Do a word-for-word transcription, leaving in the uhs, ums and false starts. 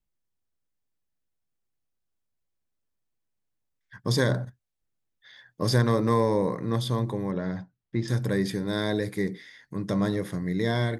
O sea, o sea, no, no, no son como las pizzas tradicionales que un tamaño familiar,